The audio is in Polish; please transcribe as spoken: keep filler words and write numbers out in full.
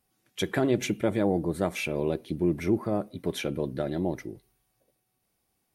"Czekanie przyprawiało go zawsze o lekki ból brzucha i potrzebę oddania moczu."